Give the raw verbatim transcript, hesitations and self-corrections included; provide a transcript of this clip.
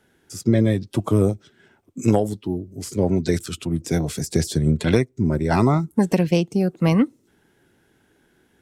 С мен е тук новото основно действащо лице в естествен интелект, Мариана. Здравейте и от мен.